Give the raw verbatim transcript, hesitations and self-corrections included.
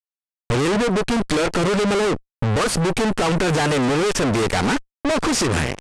Railway booking क्लर्कहरूले मलाई बस booking counter जाने निर्देशन दिएकामा म खुसी भएँ।